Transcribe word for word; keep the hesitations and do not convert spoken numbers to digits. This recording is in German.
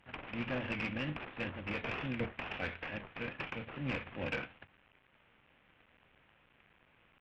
Jeder Regiment der sowjetischen Luftstreitkräfte stationiert wurde.